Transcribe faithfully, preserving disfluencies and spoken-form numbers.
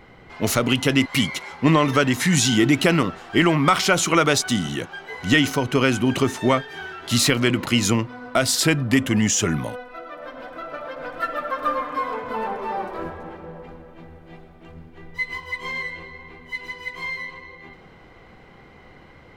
On fabriqua des piques, on enleva des fusils et des canons, et l'on marcha sur la Bastille, vieille forteresse d'autrefois qui servait de prison à sept détenus seulement.